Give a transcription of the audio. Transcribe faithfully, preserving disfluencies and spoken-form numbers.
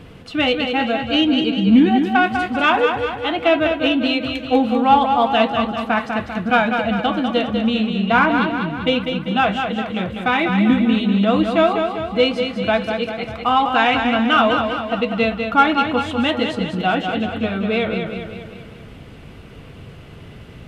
Twee, ik heb er één die ik nu het vaakst gebruik. En ik heb er één die ik overal altijd al het vaakst heb gebruikt. En dat is de Melilani Baked Blush in de kleur vijf, Luminoso. Deze gebruikte ik echt altijd. Maar nou heb ik de Kylie Cosmetics Blush in de kleur Wear It.